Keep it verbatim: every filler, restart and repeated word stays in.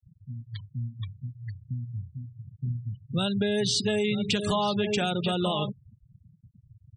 من به عشق این که خواب کربلا